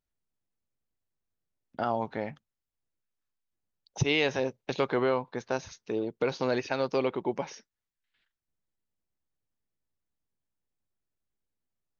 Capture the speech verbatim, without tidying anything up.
Ah, ok. Sí, es, es lo que veo, que estás este, personalizando todo lo que ocupas.